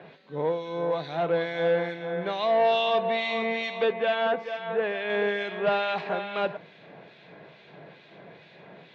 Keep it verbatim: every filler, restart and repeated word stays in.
گوهر نابی به دست رحمت